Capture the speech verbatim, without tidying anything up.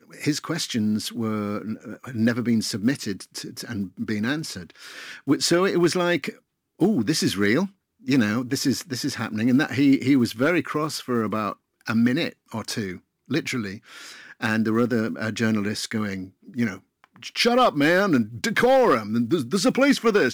his questions were had never been submitted to, to, and been answered. So it was like, oh, this is real. You know, this is this is happening. And that he he was very cross for about a minute or two, literally. And there were other uh, journalists going, you know, shut up, man, and decorum, and there's, there's a place for this.